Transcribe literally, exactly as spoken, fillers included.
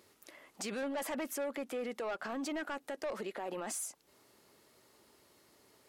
自分が差別を受けているとは感じなかったと振り返ります。